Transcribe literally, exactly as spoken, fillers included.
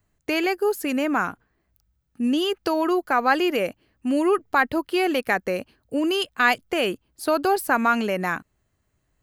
Telugu cinema ''ᱱᱤ ᱛᱳᱲᱩ ᱠᱟᱵᱷᱟᱞᱤ'' ᱨᱮ ᱢᱩᱲᱩᱫ ᱯᱟᱴᱷᱚᱠᱤᱭᱟᱹ ᱞᱮᱠᱟᱛᱮ ᱩᱱᱤ ᱟᱡᱛᱮᱭ ᱥᱚᱫᱚᱨ ᱥᱟᱢᱟᱝ ᱞᱮᱱᱟ ᱾